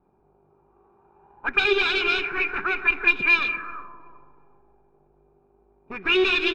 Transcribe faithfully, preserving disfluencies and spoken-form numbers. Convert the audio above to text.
अटल बिहारी वाजपेयी कहा करते थे कि गंगा जी